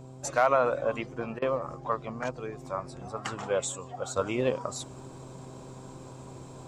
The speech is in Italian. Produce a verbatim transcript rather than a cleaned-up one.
La scala riprendeva a qualche metro di distanza, in senso inverso, per salire a sud.